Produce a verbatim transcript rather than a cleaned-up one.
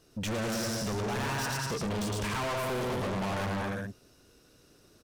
dress the last but most powerful of our modern